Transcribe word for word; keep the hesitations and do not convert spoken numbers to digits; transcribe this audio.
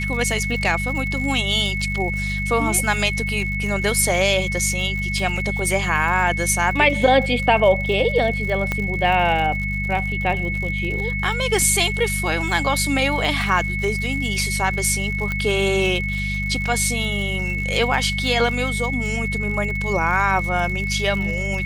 começar a explicar, foi muito ruim, tipo, foi um relacionamento que, que não deu certo, assim, que tinha muita coisa errada, sabe? Mas antes estava ok? Antes dela se mudar pra ficar junto contigo? Amiga, sempre foi um negócio meio errado, desde o início, sabe, assim, porque... Tipo assim, eu acho que ela me usou muito, me manipulava, mentia muito,